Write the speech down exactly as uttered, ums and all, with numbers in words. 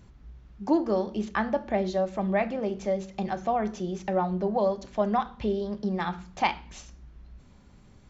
Google is under pressure from regulators and authorities around the world for not paying enough tax.